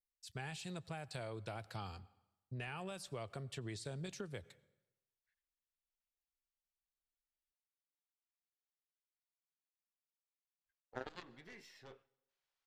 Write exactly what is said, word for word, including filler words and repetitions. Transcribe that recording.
smashing the plateau dot com. Now let's welcome Teresa Mitrovic. Oğlum bir de